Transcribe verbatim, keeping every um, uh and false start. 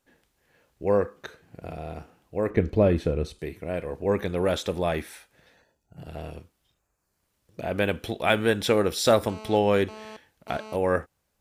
work, uh, work and play, so to speak, right? Or work and the rest of life. Uh, I've been I've been sort of self-employed, or